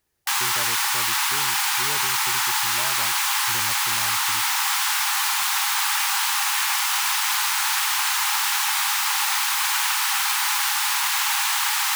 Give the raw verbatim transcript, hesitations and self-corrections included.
sind bei der Koalition mit eher den politischen Lagern in der nationalen Politik.